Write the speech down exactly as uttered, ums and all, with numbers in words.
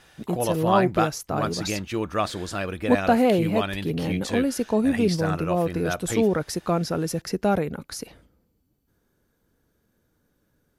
qualifying, but once again George Russell was able to get Mutta out hei, of Q one hetkinen, and into Q two. Olisiko hyvinvointivaltiosta suureksi kansalliseksi tarinaksi?